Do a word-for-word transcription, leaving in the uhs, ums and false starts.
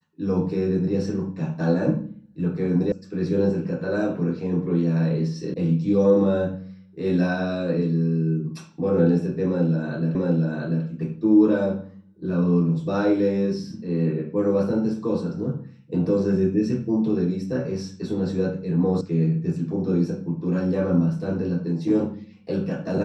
lo que vendría a ser un catalán, y lo que vendría a ser expresiones del catalán, por ejemplo, ya es el idioma, el, el bueno, en este tema la, la, la, la arquitectura, la, los bailes, eh, bueno, bastantes cosas, ¿no? Entonces, desde ese punto de vista, es, es una ciudad hermosa que desde el punto de vista cultural llama bastante la atención. El catalán